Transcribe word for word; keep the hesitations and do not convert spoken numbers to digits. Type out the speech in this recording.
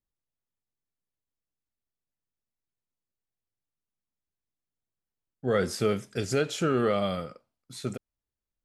Right. So if, is that your uh so